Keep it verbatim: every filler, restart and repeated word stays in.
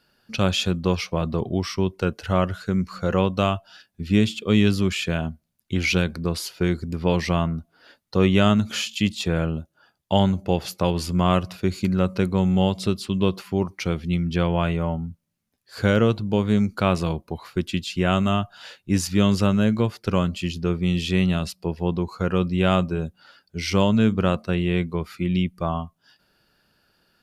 W czasie doszła do uszu tetrarchy Heroda wieść o Jezusie i rzekł do swych dworzan: to Jan Chrzciciel, on powstał z martwych i dlatego moce cudotwórcze w nim działają. Herod bowiem kazał pochwycić Jana i związanego wtrącić do więzienia z powodu Herodiady, żony brata jego Filipa.